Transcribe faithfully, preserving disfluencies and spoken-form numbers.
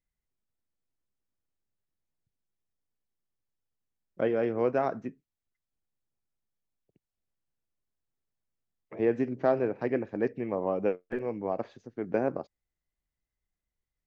ايوه ايوه، هو ده دي. هي دي فعلا الحاجه اللي خلتني ما بقى- دايما ما بعرفش اسافر دهب.